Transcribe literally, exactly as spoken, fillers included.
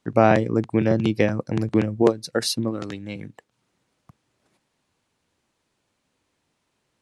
Nearby Laguna Niguel and Laguna Woods are similarly named.